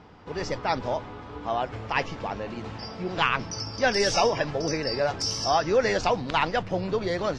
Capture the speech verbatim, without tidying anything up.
嗰啲石單托係嘛，大鐵環嚟練要硬，因為你隻手係武器嚟㗎啦，啊！如果你隻手唔硬，一碰到嘢嗰陣時。